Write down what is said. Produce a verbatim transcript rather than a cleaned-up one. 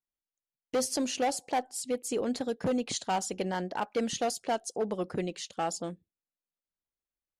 Bis zum Schlossplatz wird sie Untere Königstraße genannt, ab dem Schlossplatz Obere Königstraße.